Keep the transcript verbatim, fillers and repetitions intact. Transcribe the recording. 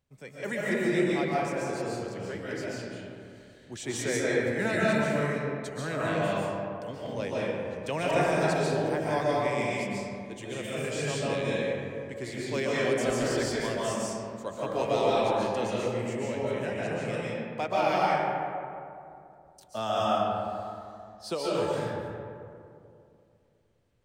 Every video podcast is a great message, which they say, if you're not enjoying, turn it off. Don't play it. Don't have to have this backlog of games that you're going to finish someday because you play it once every six months for a couple of hours and it doesn't give you joy. If you're not enjoying it, bye-bye. Uh, so...